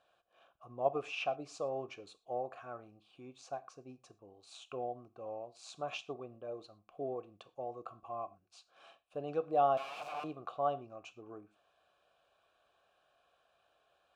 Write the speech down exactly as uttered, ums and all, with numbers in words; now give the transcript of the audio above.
A mob of shabby soldiers, all carrying huge sacks of eatables, stormed the doors, smashed the windows and poured into all the compartments, filling up the aisles, even climbing onto the roof.